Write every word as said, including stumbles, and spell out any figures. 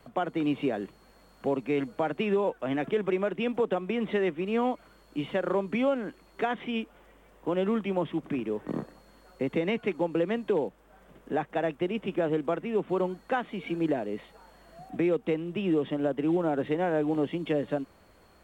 parte inicial, porque el partido en aquel primer tiempo también se definió y se rompió en, casi con el último suspiro. Este, en este complemento, las características del partido fueron casi similares. Veo tendidos en la tribuna Arsenal algunos hinchas de San